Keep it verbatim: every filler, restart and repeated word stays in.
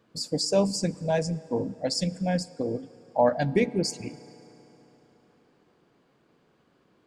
for self-synchronizing code or synchronized code, or ambiguously